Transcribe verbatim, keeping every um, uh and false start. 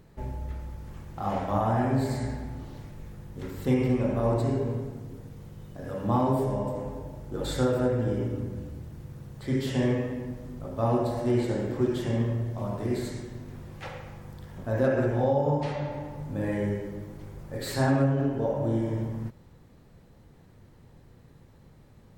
Our minds, in thinking about it, at the mouth of your servant in teaching about this and preaching on this, and that we all may examine what we